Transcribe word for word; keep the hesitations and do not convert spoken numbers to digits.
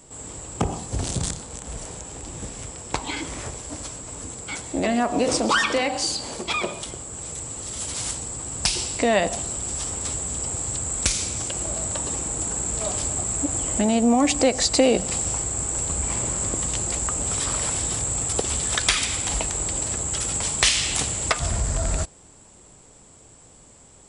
I'm gonna help get some sticks. Good. We need more sticks too.